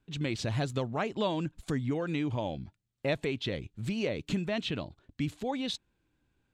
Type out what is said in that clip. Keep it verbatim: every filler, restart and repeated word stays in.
Mesa has the right loan for your new home. F H A, V A, conventional. Before you